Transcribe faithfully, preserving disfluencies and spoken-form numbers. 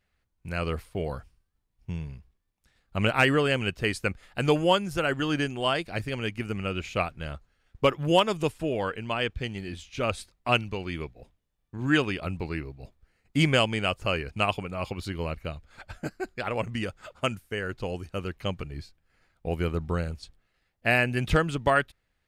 Now they're four. Hmm. I'm gonna, I really am going to taste them. And the ones that I really didn't like, I think I'm going to give them another shot now. But one of the four, in my opinion, is just unbelievable. Really unbelievable. Email me and I'll tell you. Nachum at nachum segal dot com. I don't want to be unfair to all the other companies, all the other brands. And in terms of Bart,